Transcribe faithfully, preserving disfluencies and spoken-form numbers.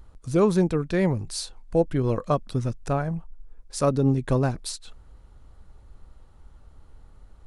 Those entertainments, popular up to that time, suddenly collapsed.